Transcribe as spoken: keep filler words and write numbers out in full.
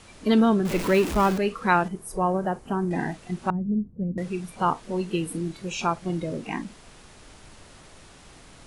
In a moment the great Broadway crowd had swallowed up John Merrick, and five minutes later he was thoughtfully gazing into a shop window again.